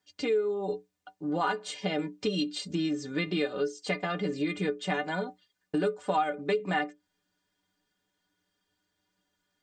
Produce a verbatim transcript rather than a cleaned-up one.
to watch him teach these videos, check out his YouTube channel. Look for Big Mac.